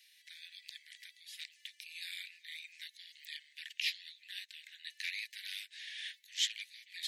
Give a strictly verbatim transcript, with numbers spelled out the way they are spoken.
Saltokian egindako bertso eguna eta horren ekarietara Konsoleko